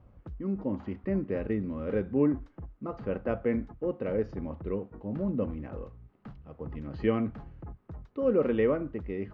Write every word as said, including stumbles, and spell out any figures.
y un consistente ritmo de Red Bull, Max Verstappen otra vez se mostró como un dominador. A continuación, todo lo relevante que dejó